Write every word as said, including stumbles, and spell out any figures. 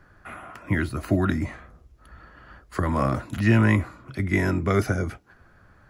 Here's the forty from uh, Jimmy. Again, both have